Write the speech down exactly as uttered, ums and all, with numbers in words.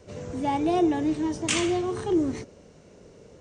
זה עליהם, לא נכנס לחדר אוכל.